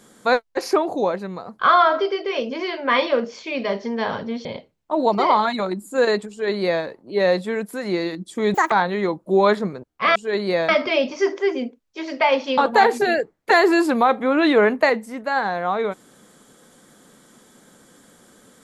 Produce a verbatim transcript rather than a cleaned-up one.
呃，生火是吗？哦，对对对，就是蛮有趣的，真的就是啊，我们好就是像有一次就是也也就是自己出去做饭，就有锅什么的，就是也哎对，就是自己就是带一些啊，但是锅自己。但是什么，比如说有人带鸡蛋，然后有人